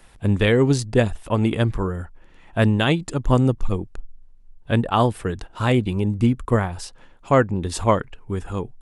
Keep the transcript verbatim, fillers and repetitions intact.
and there was death on the emperor, and night upon the pope. And Alfred, hiding in deep grass, hardened his heart with hope.